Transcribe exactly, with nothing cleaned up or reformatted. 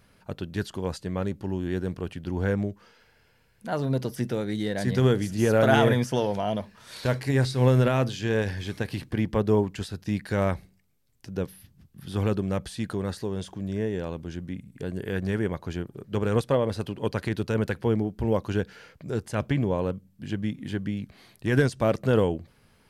a to decko vlastne manipulujú jeden proti druhému. Nazvime to citové vydieranie. Citové vydieranie. Správnym slovom, áno. Tak ja som len rád, že, že takých prípadov, čo sa týka teda s ohľadom na psíkov na Slovensku nie je, alebo že by, ja, ne, ja neviem, akože, dobre, rozprávame sa tu o takejto téme, tak poviem úplnú akože capinu, ale že by, že by jeden z partnerov